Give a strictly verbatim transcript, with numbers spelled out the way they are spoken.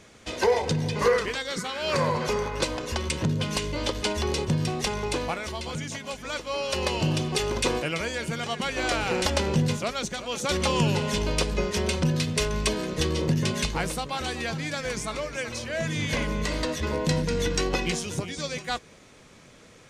Mira qué sabor. Para el famosísimo Flaco. En los Reyes de la Papaya. Son los Camposalco. A esta para Yadira de Salón El Cherry. Y su sonido de cap.